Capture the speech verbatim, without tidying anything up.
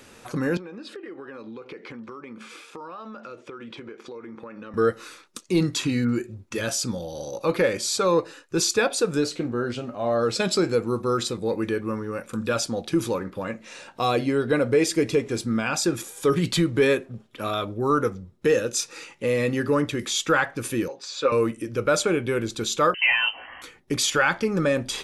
In this video, we're going to look at converting from a thirty-two bit floating point number into decimal. Okay, so the steps of this conversion are essentially the reverse of what we did when we went from decimal to floating point. Uh, you're going to basically take this massive thirty-two bit uh, word of bits, and you're going to extract the fields. So the best way to do it is to start extracting the